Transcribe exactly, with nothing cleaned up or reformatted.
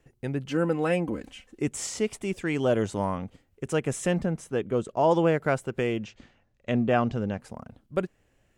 in the German language. It's sixty-three letters long. It's like a sentence that goes all the way across the page and down to the next line. But